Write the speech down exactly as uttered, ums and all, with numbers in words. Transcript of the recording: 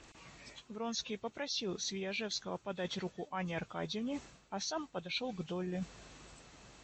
Вронский попросил Свияжского подать руку Анне Аркадьевне, а сам подошел к Долли.